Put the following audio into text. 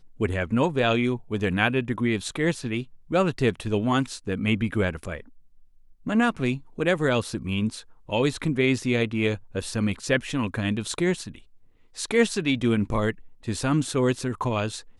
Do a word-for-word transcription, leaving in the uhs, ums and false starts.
would have no value were there not a degree of scarcity relative to the wants that may be gratified. Monopoly, whatever else it means, always conveys the idea of some exceptional kind of scarcity. Scarcity due in part to some source or cause